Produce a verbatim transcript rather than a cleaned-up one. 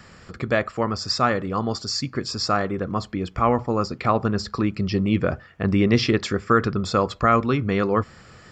Quebec form a society, almost a secret society that must be as powerful as the Calvinist clique in Geneva, and the initiates refer to themselves proudly, male or